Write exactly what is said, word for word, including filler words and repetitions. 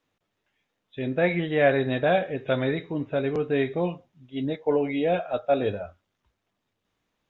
Sendagilearenera eta Medikuntza Liburutegiko Ginekologia atalera.